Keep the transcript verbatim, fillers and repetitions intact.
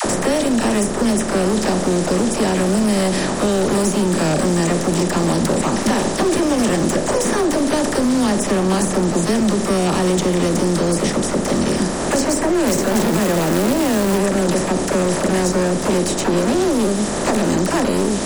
Stări în care spuneți că lupta cu corupția rămâne o lozincă în Republica Moldova. Dar, în primul rând, cum s-a întâmplat că nu ați rămas în guvern după alegerile din douăzeci și opt septembrie? Aceasta nu este o întrebare la mine. Guvernul, de fapt, formează politicienii, parlamentarii,